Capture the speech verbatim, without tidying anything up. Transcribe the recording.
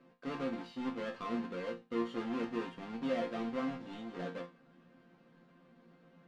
哥德里希和唐伍德都是乐队从第二张专辑以来的